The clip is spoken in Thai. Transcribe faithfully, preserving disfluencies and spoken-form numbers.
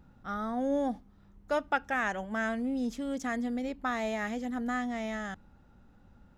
เอาก็ประกาศออกมามันไม่มีชื่อฉันฉันไม่ได้ไปอ่ะให้ฉันทำหน้าไงอ่ะ